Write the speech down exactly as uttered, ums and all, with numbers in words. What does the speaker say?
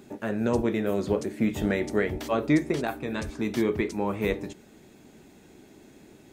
and nobody knows what the future may bring. I do think that I can actually do a bit more here to